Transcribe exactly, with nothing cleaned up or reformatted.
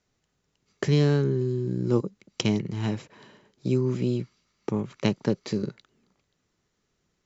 clear load can have U V protected too